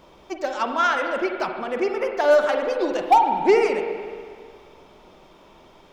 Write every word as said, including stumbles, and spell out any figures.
พี่เจออาม่าเนี่ยพี่กลับมาเนี่ยพี่ไม่ได้เจอใครเลยพี่อยู่แต่ห้องพี่เนี่ย